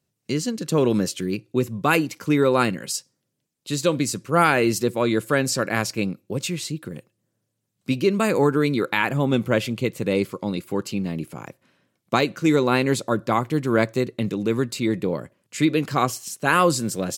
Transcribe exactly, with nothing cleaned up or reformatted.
isn't a total mystery with Bite clear aligners. Just don't be surprised if all your friends start asking, what's your secret? Begin by ordering your at-home impression kit today for only fourteen ninety-five. Bite clear aligners are doctor-directed and delivered to your door. Treatment costs thousands less